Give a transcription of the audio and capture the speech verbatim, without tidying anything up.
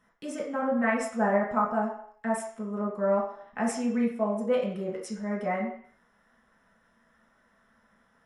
"Is it not a nice letter, Papa?" asked the little girl, as he refolded it and gave it to her again.